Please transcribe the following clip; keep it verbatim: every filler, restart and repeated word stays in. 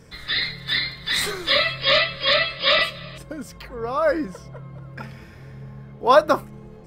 Jesus Christ. What the